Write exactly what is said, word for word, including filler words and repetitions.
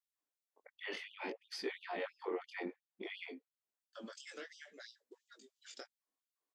يا أخي الواحد نفسه يرجع أيام كورونا كان يحكي. طب ما تيجي نرجع لأيام كورونا دي ونفتح